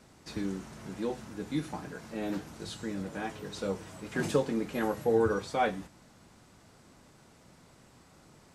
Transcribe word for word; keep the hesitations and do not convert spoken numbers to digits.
to the, view, the viewfinder and the screen in the back here. So if you're tilting the camera forward or aside,